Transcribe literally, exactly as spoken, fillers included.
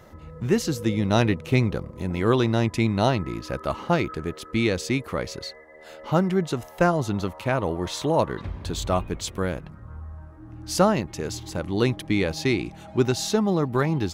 This is the United Kingdom in the early nineteen nineties at the height of its B S E crisis. Hundreds of thousands of cattle were slaughtered to stop its spread. Scientists have linked B S E with a similar brain disease